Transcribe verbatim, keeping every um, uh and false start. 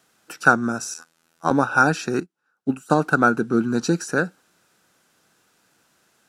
tükenmez. Ama her şey ulusal temelde bölünecekse